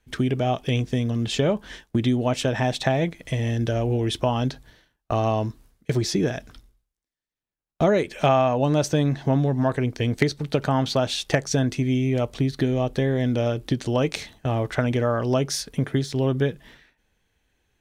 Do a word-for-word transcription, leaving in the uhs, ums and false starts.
tweet about anything on the show, we do watch that hashtag and uh, we'll respond um, if we see that. All right, uh, one last thing, one more marketing thing, facebook.com slash TechZenTV. Uh, please go out there and uh, do the like. Uh, we're trying to get our likes increased a little bit.